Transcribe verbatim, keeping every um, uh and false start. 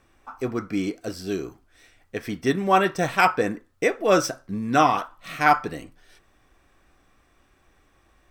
it would be a zoo. If he didn't want it to happen, it was not happening.